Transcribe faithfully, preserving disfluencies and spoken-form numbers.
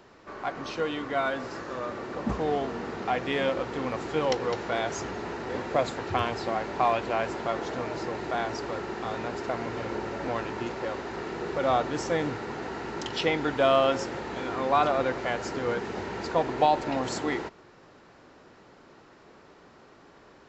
I can show you guys uh, a cool idea of doing a fill real fast. I'm pressed for time, so I apologize if I was doing this a little fast, but uh, next time we'll get more into detail. But uh, this thing Chamber does, and a lot of other cats do it. It's called the Baltimore Sweep.